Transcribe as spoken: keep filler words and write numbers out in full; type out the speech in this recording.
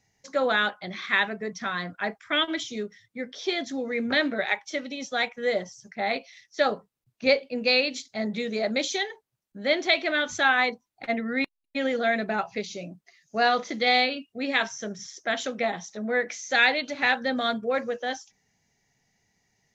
go out and have a good time. I promise you, your kids will remember activities like this, okay? So get engaged and do the admission, then take them outside and really learn about fishing. Well, today we have some special guests and we're excited to have them on board with us.